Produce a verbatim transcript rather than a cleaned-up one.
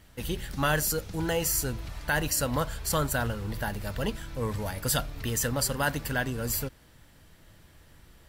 देखि मार्च उन्नाइस तारिखसम्म सञ्चालन हुने तालिका पनि रहेको छ। पीएसएलमा सर्वाधिक खेलाडी रजिस्टर